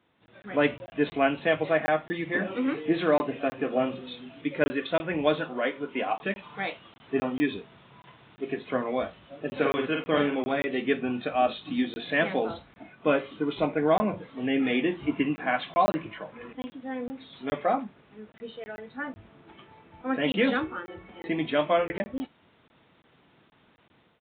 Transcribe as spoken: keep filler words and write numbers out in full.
like this lens samples I have for you here, mm-hmm. these are all defective lenses. Because if something wasn't right with the optic, right. they don't use it. It gets thrown away. And so instead of throwing them away, they give them to us to use as samples. But there was something wrong with it. When they made it, it didn't pass quality control. Thank you very much. No problem. I appreciate all your time. I want Thank to see you. Jump on it again. See me jump on it again?